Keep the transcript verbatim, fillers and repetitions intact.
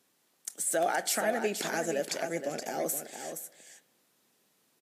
So I try so to be positive, positive to everyone else. Everyone else.